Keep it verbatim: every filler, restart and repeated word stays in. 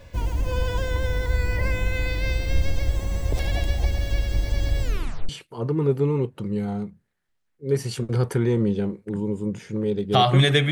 Adamın adını unuttum ya. Neyse şimdi hatırlayamayacağım. Uzun uzun düşünmeye de gerek Tahmin yok. edebiliyorum.